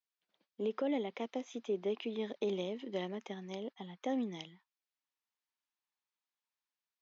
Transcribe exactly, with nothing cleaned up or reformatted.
L'école a la capacité d'accueillir élèves de la maternelle à la terminale.